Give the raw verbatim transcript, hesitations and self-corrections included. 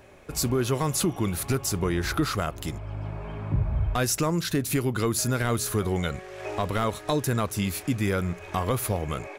Lützeburg auch an Zukunft Lützeburgisch geschwärzt gehen. Als Land steht für große Herausforderungen, aber auch Alternativideen und Reformen.